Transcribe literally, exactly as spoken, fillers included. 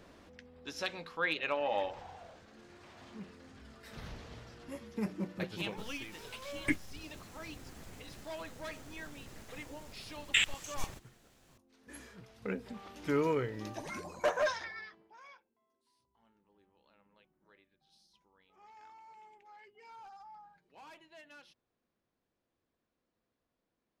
the second crate at all. I can't believe it. I can't see the crate. It's probably right near me, but it won't show the fuck up. What is it doing? Unbelievable, and I'm like ready to just scream now. Oh my god! Why did that not?